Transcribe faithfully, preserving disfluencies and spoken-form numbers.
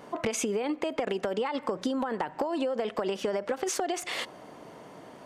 presidente territorial Coquimbo Andacollo del Colegio de Profesores,